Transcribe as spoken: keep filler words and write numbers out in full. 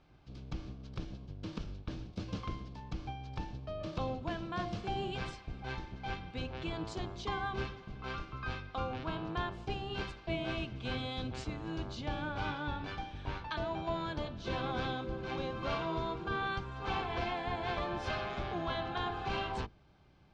Oh, when my feet begin to jump. Oh, when my feet begin to jump. I wanna jump with all my friends. When my feet